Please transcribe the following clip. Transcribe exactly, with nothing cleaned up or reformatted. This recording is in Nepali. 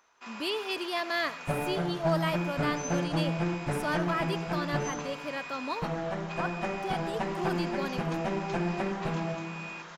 बे एरियामा सिइओलाई प्रदान गरिने सर्वाधिक तनखा देखेर त म अत्याधिक क्रोधित बनेको।